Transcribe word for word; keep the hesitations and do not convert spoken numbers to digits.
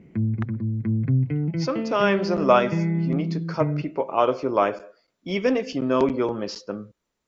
Sometimes in life you need to cut people out of your life, even if you know you'll miss them.